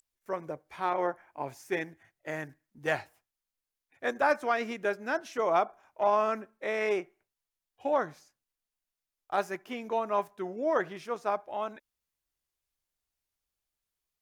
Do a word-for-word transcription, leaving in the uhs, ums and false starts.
from the power of sin and death. And that's why he does not show up on a horse as a king going off to war. He shows up on